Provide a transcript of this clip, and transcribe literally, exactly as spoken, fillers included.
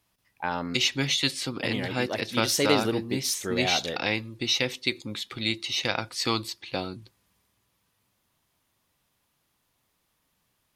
Um, ich möchte zum Inhalt like, etwas sagen, ist nicht ein beschäftigungspolitischer Aktionsplan.